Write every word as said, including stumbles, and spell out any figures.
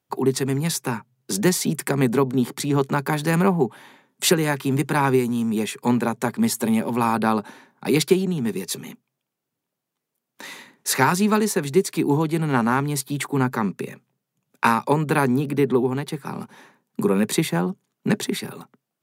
k ulicemi města, s desítkami drobných příhod na každém rohu, všelijakým vyprávěním, jež Ondra tak mistrně ovládal, a ještě jinými věcmi. Scházívali se vždycky u hodin na náměstíčku na kampě. A Ondra nikdy dlouho nečekal. Kdo nepřišel, nepřišel.